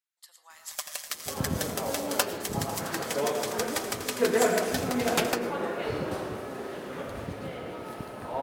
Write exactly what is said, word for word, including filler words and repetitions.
to the wise man.